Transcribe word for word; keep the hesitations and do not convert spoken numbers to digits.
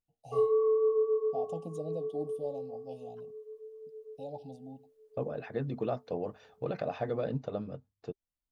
اعتقد زي ما انت بتقول فعلا والله يعني، كلامك مظبوط. طبعا الحاجات دي كلها اتطورت. اقول لك على حاجه بقى، انت لما